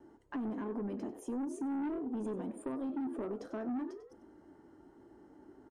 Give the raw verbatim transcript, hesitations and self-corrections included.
Eine Argumentationslinie, wie sie mein Vorredner vorgetragen hat,